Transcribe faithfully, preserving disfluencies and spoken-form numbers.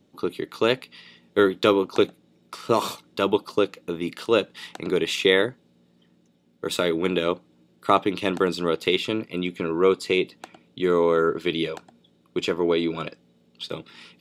click your click, or double click, ugh, double click the clip and go to share, or sorry, window, cropping, Ken Burns, and rotation, and you can rotate your video whichever way you want it. So if